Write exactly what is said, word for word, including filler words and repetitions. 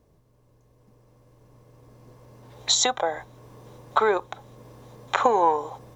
Super. Group. Pool.